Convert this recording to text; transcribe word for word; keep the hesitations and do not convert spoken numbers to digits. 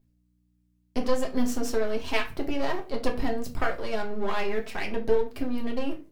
It doesn't necessarily have to be that. It depends partly on why you're trying to build community.